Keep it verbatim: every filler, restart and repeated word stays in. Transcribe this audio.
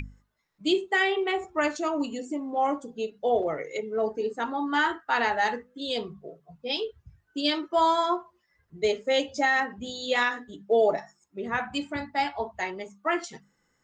This time expression we use it more to give over. Lo utilizamos más para dar tiempo, ¿ok? Tiempo de fecha, días y horas. We have different types of time expression.